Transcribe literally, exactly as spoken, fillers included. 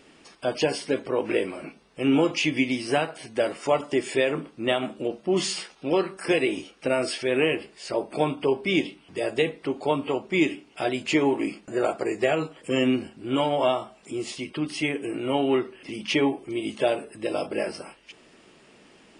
această problemă. În mod civilizat, dar foarte ferm, ne-am opus oricărei transferări sau contopiri, de adeptul contopiri a liceului de la Predeal în noua instituție, în noul liceu militar de la Breaza.